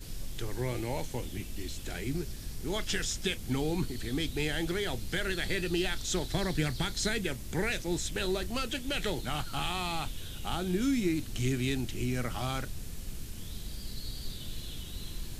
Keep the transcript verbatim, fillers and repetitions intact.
To run off on me this time. Watch your step, gnome. If you make me angry, I'll bury the head of me axe so far up your backside your breath will smell like magic metal. Aha! I knew you'd give in to your heart.